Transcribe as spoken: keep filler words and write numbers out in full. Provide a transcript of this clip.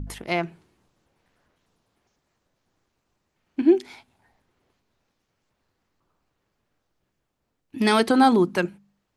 É. Uhum. Não, eu tô na luta.